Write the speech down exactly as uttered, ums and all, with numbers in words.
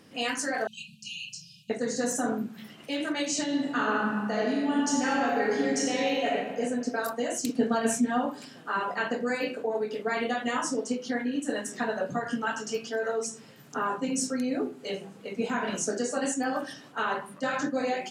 answer at a later date. If there's just some information um, that you want to know, whether you're here today that isn't about this, you can let us know um, at the break, or we can write it up now, so we'll take care of needs, and it's kind of the parking lot to take care of those uh, things for you, if, if you have any. So just let us know. Uh, Doctor Goyette